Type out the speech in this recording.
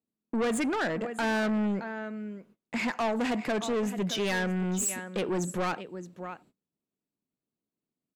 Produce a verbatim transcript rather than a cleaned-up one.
was ignored. Was um, um, all the head coaches, the, the, head the coaches, G Ms, the G Ms, it was brought, it was brought